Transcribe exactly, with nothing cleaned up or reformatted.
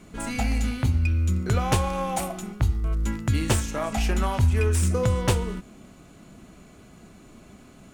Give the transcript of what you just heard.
Lord, destruction of your soul.